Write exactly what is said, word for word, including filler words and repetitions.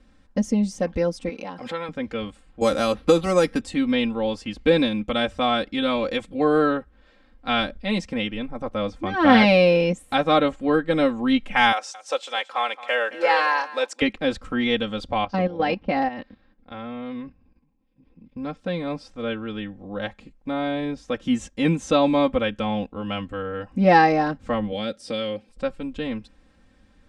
As soon as you said Beale Street, yeah. I'm trying to think of what else. Those are like the two main roles he's been in. But I thought, you know, if we're... Uh, and he's Canadian. I thought that was a fun nice. fact. I thought if we're going to recast such an iconic character, yeah. let's get as creative as possible. I like it. Um, nothing else that I really recognize. Like, he's in Selma, but I don't remember yeah, yeah. from what. So, Stephen James.